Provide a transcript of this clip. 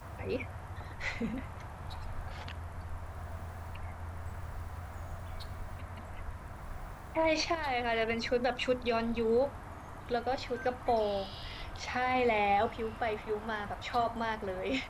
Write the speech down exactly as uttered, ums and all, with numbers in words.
ใช่ใช่ค่ะจะเป็นชุดแบบชุดย้อนยุคแล้วก็ชุดกระโปรงใช่แล้วผิวไปผิวมาแบบชอบมากเลย